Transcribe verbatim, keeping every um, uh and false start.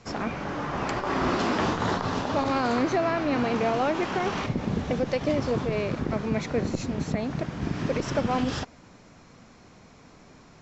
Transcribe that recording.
Tá? Com a Ângela, minha mãe biológica. Eu vou ter que resolver algumas coisas no centro, por isso que eu vou almoçar.